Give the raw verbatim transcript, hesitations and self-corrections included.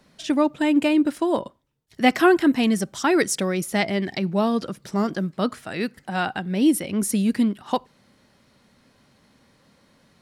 a role-playing game before. Their current campaign is a pirate story set in a world of plant and bug folk. Uh, amazing. So you can hop